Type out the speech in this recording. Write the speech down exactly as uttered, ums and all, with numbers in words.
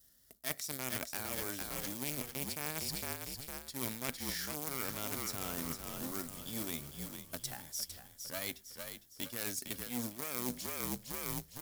X amount of hours doing a task to a much shorter amount of time reviewing a task, right? Because if you wrote